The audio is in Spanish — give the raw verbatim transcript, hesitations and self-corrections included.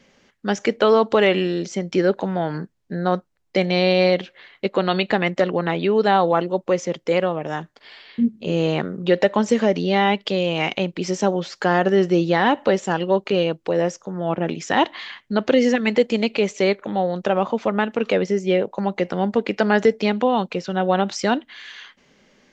más que todo por el sentido como no tener económicamente alguna ayuda o algo pues certero, ¿verdad? Eh, yo te aconsejaría que empieces a buscar desde ya, pues algo que puedas como realizar. No precisamente tiene que ser como un trabajo formal, porque a veces lle- como que toma un poquito más de tiempo, aunque es una buena opción,